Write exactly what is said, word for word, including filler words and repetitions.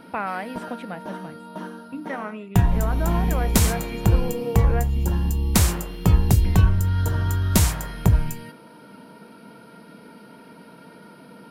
Rapaz, conte mais, conte mais. Então, amiga, eu adoro, eu assisto, eu assisto.